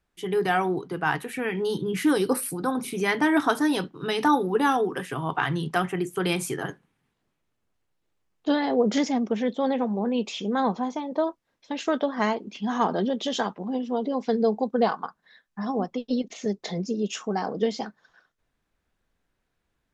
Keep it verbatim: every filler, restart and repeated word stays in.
是六点五，对吧？就是你你是有一个浮动区间，但是好像也没到五点五的时候吧？你当时做练习的。对，我之前不是做那种模拟题嘛，我发现都分数都还挺好的，就至少不会说六分都过不了嘛。然后我第一次成绩一出来，我就想，